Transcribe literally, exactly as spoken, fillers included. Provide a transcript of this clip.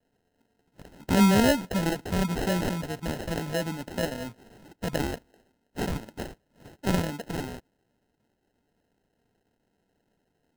ten minutes and the conversation with my friend Eddie McKay about it. And, uh,